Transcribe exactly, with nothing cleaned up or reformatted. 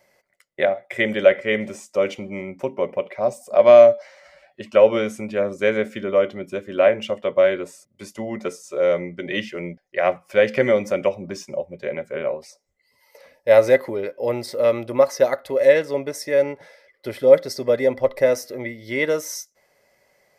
ja, Creme de la Creme des deutschen Football-Podcasts. Aber ich glaube, es sind ja sehr, sehr viele Leute mit sehr viel Leidenschaft dabei. Das bist du, das ähm, bin ich. Und ja, vielleicht kennen wir uns dann doch ein bisschen auch mit der N F L aus. Ja, sehr cool. Und ähm, du machst ja aktuell so ein bisschen, durchleuchtest du bei dir im Podcast irgendwie jedes